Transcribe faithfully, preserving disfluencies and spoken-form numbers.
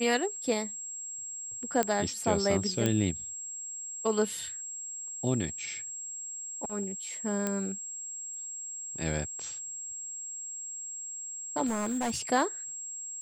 Bilmiyorum ki. Bu kadar İstiyorsan sallayabildim. söyleyeyim. Olur. on üç. on üç. Hmm. Evet. Tamam. Başka?